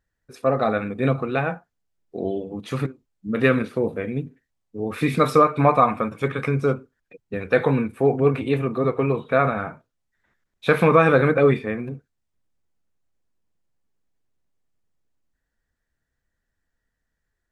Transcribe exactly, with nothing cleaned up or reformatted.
تتفرج على المدينة كلها وتشوف المدينة من فوق، فاهمني؟ وفي في نفس الوقت مطعم، فانت فكرة ان انت يعني تاكل من فوق برج ايفل الجو ده كله وبتاع، انا شايف الموضوع هيبقى جامد قوي، فاهمني؟